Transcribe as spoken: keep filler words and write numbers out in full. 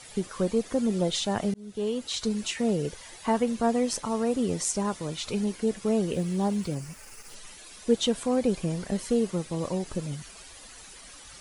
He quitted the militia and engaged in trade, having brothers already established in a good way in London, which afforded him a favourable opening.